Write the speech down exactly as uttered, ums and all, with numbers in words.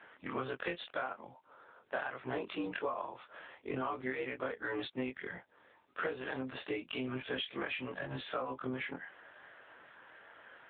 It was a pitched battle, that of nineteen twelve, inaugurated by Ernest Napier, president of the State Game and Fish Commission, and his fellow commissioner.